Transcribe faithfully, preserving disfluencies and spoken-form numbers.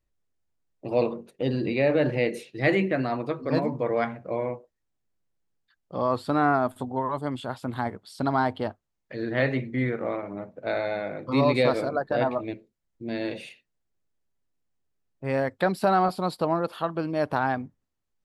غلط، الإجابة الهادي. الهادي كان على ما أتذكر إنه الهادي. أكبر واحد. أه. اه اصل انا في الجغرافيا مش احسن حاجة، بس انا معاك يعني. الهادي كبير. أه آه، دي خلاص الإجابة هسألك انا متأكد بقى. منها. ماشي. هي كام سنة مثلا استمرت حرب المئة عام؟